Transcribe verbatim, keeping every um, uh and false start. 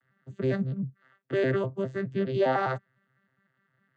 sufriendo, pero pues en teoría